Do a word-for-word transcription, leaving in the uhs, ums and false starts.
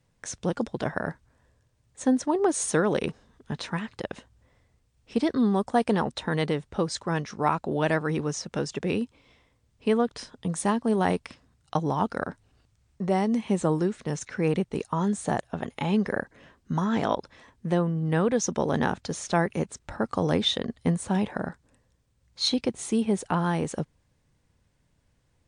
explicable to her. Since when was Surly attractive? He didn't look like an alternative post-grunge rock whatever he was supposed to be. He looked exactly like a logger. Then his aloofness created the onset of an anger, mild, though noticeable enough to start its percolation inside her. She could see his eyes of